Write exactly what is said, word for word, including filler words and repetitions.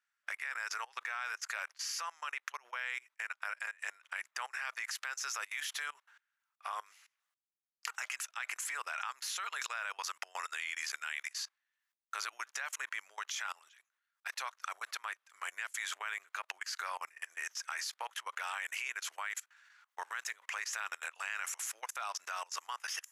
Again, as an older guy that's got some money put away and and, and I don't have the expenses I used to, um, I can I can feel that. I'm certainly glad I wasn't born in the eighties and nineties, because it would definitely be more challenging. I talked. I went to my my nephew's wedding a couple weeks ago, and, and it's. I spoke to a guy, and he and his wife were renting a place down in Atlanta for four thousand dollars a month. I said,